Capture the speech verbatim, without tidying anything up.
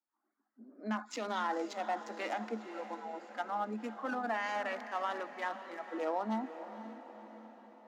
Nazionale, cioè penso che anche tu lo conosca, no, di che colore era il cavallo bianco di Napoleone?